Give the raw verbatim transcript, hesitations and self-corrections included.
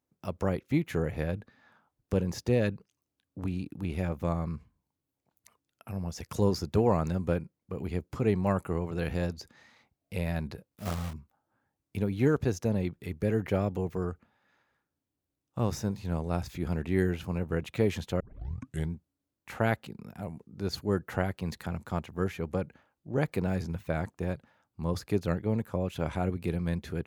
a bright future ahead, but instead we we have um, I don't want to say close the door on them, but but we have put a marker over their heads, and um, you know, Europe has done a, a better job over oh since you know last few hundred years, whenever education started, in tracking. Um, this word tracking is kind of controversial, but recognizing the fact that most kids aren't going to college, so how do we get them into a